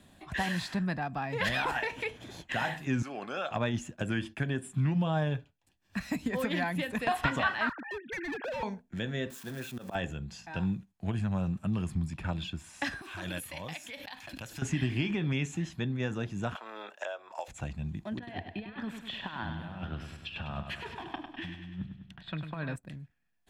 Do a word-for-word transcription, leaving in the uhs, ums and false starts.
Auch deine Stimme dabei. Ja, sagt ihr so, ne? Aber ich, also ich könnte jetzt nur mal... Jetzt oh, jetzt, jetzt, jetzt fängt an ein... Wenn wir jetzt, wenn wir schon dabei sind, ja. dann hole ich nochmal ein anderes musikalisches Highlight raus. Gern. Das passiert regelmäßig, wenn wir solche Sachen ähm, aufzeichnen. Wie unter Jahreschart. Jahreschart. Schon voll das Ding.